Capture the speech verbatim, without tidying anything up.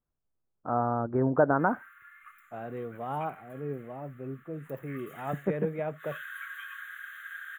आ, गेहूं का दाना। अरे वाह, अरे वाह, बिल्कुल सही। आप कह रहे हो कि आप कर...